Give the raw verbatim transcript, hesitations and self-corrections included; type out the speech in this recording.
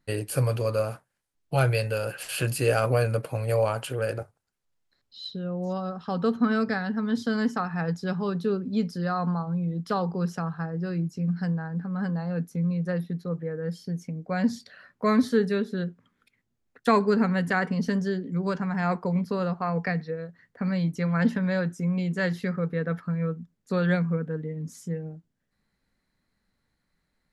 这么多的外面的世界啊、外面的朋友啊之类的。是我好多朋友感觉他们生了小孩之后就一直要忙于照顾小孩，就已经很难，他们很难有精力再去做别的事情。光是光是就是照顾他们家庭，甚至如果他们还要工作的话，我感觉他们已经完全没有精力再去和别的朋友做任何的联系了。